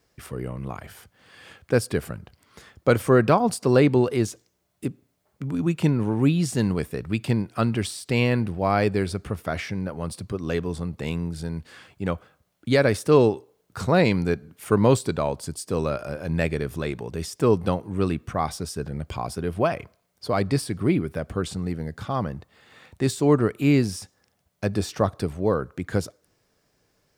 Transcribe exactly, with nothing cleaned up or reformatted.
for your own life. That's different. But for adults, the label is, it, we can reason with it. We can understand why there's a profession that wants to put labels on things. And, you know, yet I still claim that for most adults, it's still a, a negative label. They still don't really process it in a positive way. So I disagree with that person leaving a comment. Disorder is a destructive word because